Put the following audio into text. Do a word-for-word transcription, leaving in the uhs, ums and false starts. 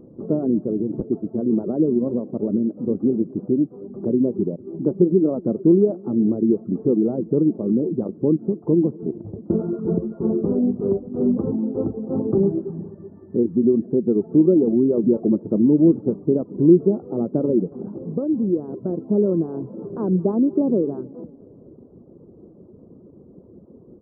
Diputada en Intel·ligència Artificial i medalla d'honor del Parlament dos mil vint-i-cinc, Carina Gibert. Després vindrà la tertúlia amb Maria Assumpció Vilà, Jordi Palmer i Alfonso Congostri. És dilluns setze d'octubre i avui el dia ha començat amb núvols, s'espera pluja a la tarda i vespre. Bon dia, Barcelona, amb Dani Clavera.